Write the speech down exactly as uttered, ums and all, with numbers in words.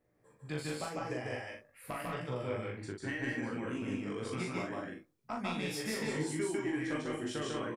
Despite that, Find the Plug to pay more lingo. It's just like, I mean, it's still, you still get in trouble for sure.